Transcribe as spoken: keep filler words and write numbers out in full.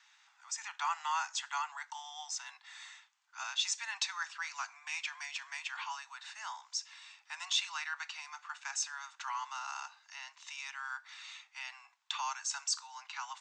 it was either Don Knotts or Don Rickles, and uh, she's been in two or three like major, major, major Hollywood films. And then she later became a professor of drama and theater and taught at some school in California.